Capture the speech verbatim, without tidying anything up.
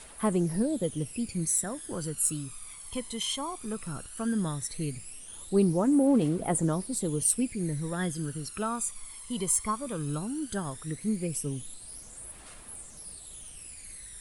having heard that Lafitte himself was at sea, kept a sharp lookout from the masthead, when one morning, as an officer was sweeping the horizon with his glass, he discovered a long, dark-looking vessel.